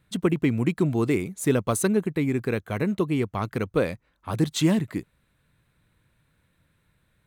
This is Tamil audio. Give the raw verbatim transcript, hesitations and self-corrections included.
படிப்பை முடிக்கும் போதே சில பசங்ககிட்ட இருக்குற கடன் தொகைய பாக்கறப்ப அதிர்ச்சியா இருக்கு.